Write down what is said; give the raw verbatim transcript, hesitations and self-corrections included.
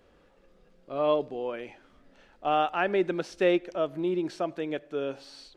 Oh boy. Uh, I made the mistake of needing something at the